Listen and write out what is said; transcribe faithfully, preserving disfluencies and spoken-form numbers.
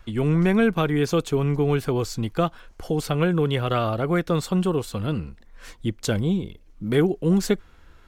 용맹을 발휘해서 전공을 세웠으니까 포상을 논의하라라고 했던 선조로서는 입장이 매우 옹색